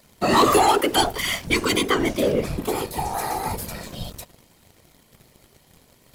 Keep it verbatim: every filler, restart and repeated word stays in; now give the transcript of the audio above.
もくもくと横で食べている。